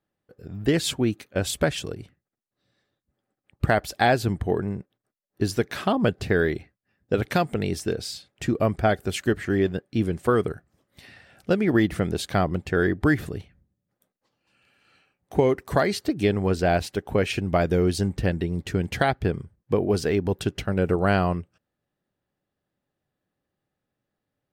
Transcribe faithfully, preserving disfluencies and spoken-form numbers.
this week especially, perhaps as important, is the commentary that accompanies this to unpack the scripture even further. Let me read from this commentary briefly. Quote, Christ again was asked a question by those intending to entrap him, but was able to turn it around